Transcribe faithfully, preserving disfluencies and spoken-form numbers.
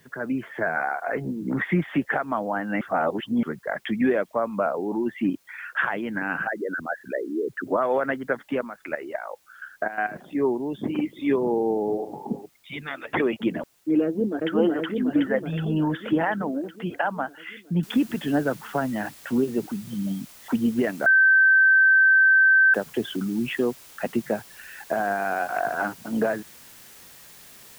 kabisa. Sisi kama wanaifa Afrika tujue ya kwamba Urusi haina haja na maslahi yetu. Wao wanajitafutia maslahi yao. Uh, sio Urusi, sio China na sio wengine. Ni lazima tuweze kujiuliza ni uhusiano upi ama ni kipi tunaweza kufanya tuweze kuji, kujijenga. Tafute suluhisho katika uh, ngazi